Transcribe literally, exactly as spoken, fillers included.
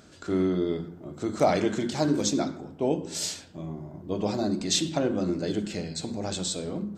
그, 그, 그 아이를 그렇게 하는 것이 낫고 또 어, 너도 하나님께 심판을 받는다 이렇게 선포를 하셨어요.